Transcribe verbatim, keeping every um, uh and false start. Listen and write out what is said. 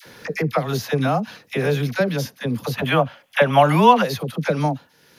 et par le Sénat. Et résultat, eh bien, c'était une procédure tellement lourde et surtout tellement